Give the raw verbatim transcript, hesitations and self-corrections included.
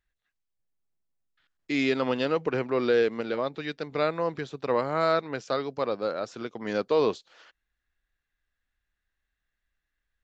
Y en la mañana, por ejemplo, le- me levanto yo temprano, empiezo a trabajar, me salgo para da- hacerle comida a todos.